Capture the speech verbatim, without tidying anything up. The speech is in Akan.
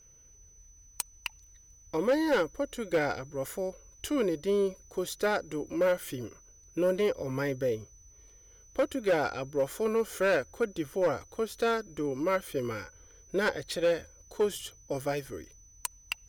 Ɔman a Portugal aborɔfo too ne din Costa do Marfim no ne ɔman bɛn. Portugal aborɔfo no frɛ Cote d'Ivoire Costa do Marfim a na ɛkyerɛ Coast of Ivory.